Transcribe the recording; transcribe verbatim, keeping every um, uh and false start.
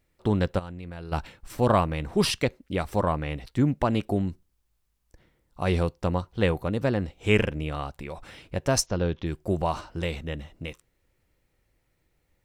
tunnetaan nimellä foramen huske ja foramen tympanicum, aiheuttama leukanivelen herniaatio, ja tästä löytyy kuva lehden net.